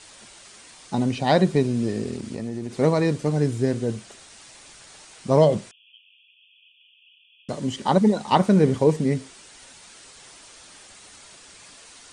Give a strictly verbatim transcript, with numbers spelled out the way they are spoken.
انا مش عارف ال... يعني اللي بيتفرجوا عليه بيتفرجوا عليه ازاي بجد. ده رعب. لا مش عارف، انا عارف ان اللي بيخوفني ايه.